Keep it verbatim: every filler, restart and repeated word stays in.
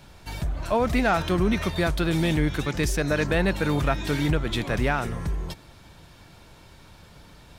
Ho ordinato l'unico piatto del menù che potesse andare bene per un rattolino vegetariano.